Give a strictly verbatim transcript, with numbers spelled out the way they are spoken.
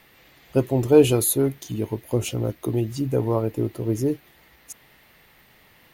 Répondrai-je à ceux qui reprochent à ma comédie d'avoir été autorisée ?